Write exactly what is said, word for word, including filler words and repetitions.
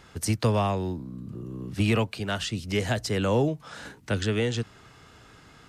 citoval výroky našich dehateľov, takže viem, že